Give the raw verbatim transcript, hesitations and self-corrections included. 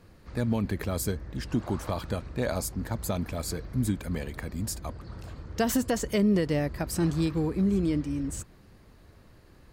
der Monte-Klasse, die Stückgutfrachter der ersten Cap-San-Klasse im Südamerika-Dienst ab. Das ist das Ende der Cap San Diego im Liniendienst.